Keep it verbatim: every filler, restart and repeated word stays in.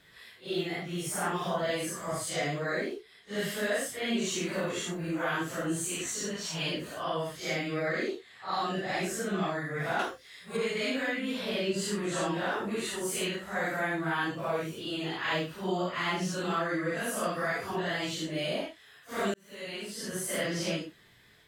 in the summer holidays across January. The first being Echuca, which will be run from the sixth to the tenth of January on the banks of the Murray River. We're then going to be heading to Wodonga, which will see the program run both in April and the Murray River, so a great combination there, from the thirteenth to the seventeenth